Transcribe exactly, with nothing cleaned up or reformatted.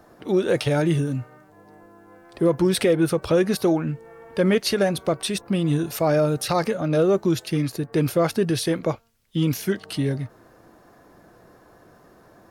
ud af kærligheden. Det var budskabet fra prædikestolen, da Midtsjællands Baptistmenighed fejrede takke- og nadvergudstjeneste den første december i en fyldt kirke.